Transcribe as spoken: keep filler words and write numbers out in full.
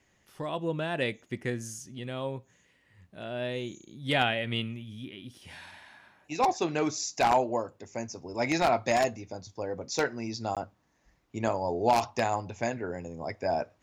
problematic because, you know, uh, yeah, I mean, yeah. He's also no stalwart defensively. Like, he's not a bad defensive player, but certainly he's not, you know, a lockdown defender or anything like that.